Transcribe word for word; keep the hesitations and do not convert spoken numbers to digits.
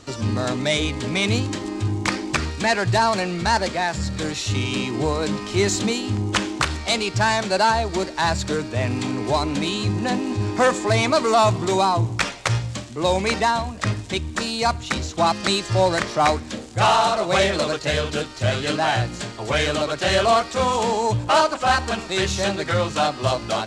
Mermaid Minnie, met her down in Madagascar. She would kiss me anytime that I would ask her. Then one evening her flame of love blew out. Blow me down and pick me up, she swapped me for a trout. Got a whale of a tale to tell you lads, a whale of a tale or two, of the flapping fish and the girls I've loved on.